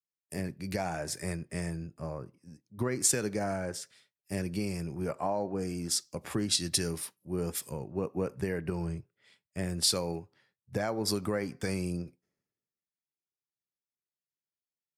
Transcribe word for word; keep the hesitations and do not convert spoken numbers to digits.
and guys and, and, uh, great set of guys. And again, we are always appreciative with uh, what, what they're doing. And so that was a great thing.